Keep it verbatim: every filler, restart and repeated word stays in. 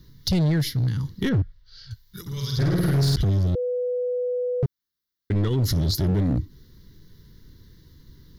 ten years from now. Yeah. Well, the Democrats have been known for this. They've been